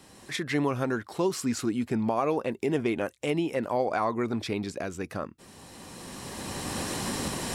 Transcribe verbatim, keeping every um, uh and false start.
Structure Dream one hundred closely so that you can model and innovate on any and all algorithm changes as they come.